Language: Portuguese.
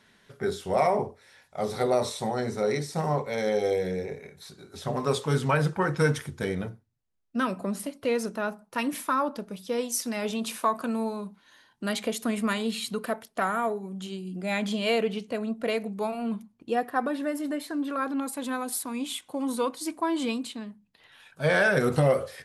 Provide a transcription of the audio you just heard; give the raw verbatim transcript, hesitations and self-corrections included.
pessoal, as relações aí são, é, são uma das coisas mais importantes que tem, né? Não, com certeza, tá, tá em falta, porque é isso, né? A gente foca no, nas questões mais do capital, de ganhar dinheiro, de ter um emprego bom, e acaba, às vezes, deixando de lado nossas relações com os outros e com a gente, né? É, eu tava,